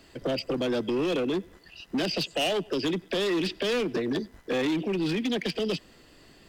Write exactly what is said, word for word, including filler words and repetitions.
a classe trabalhadora, né? Nessas pautas ele, eles perdem, né? É, inclusive na questão das